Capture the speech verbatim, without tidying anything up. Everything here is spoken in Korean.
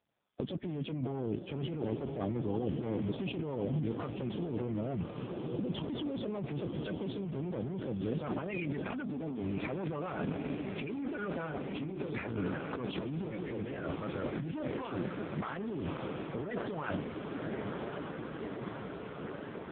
어차피 요즘 뭐 정시를 올 것도 아니고 뭐 수시로 역학점 쓰고 그러면 뭐 청소에서만 계속 붙잡고 있으면 되는 거 아닙니까 이제? 자, 만약에 이제 다들 보던 자소서가 개인별로 다 기능도 다르나 그렇죠. 이게 때문에 맞아요. 무조건 많이 오랫동안